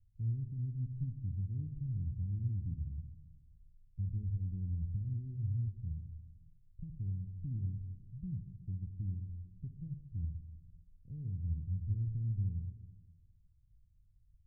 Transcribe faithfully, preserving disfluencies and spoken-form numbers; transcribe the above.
all the living creatures of all kinds are lazy there. I brought on board my family and household, cattle of the field, beasts of the field, the craftsmen, all of them I brought on board.